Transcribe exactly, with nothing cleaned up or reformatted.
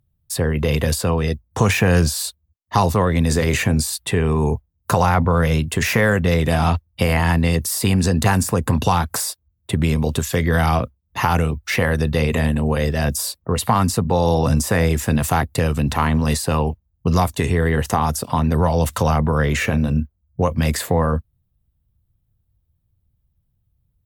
data. So it pushes health organizations to collaborate, to share data, and it seems intensely complex to be able to figure out how to share the data in a way that's responsible and safe and effective and timely. So would love to hear your thoughts on the role of collaboration and what makes for